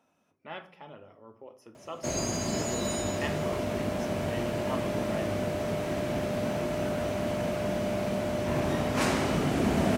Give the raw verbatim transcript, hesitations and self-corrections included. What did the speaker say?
Nav Canada reports that substances and proteins may become available.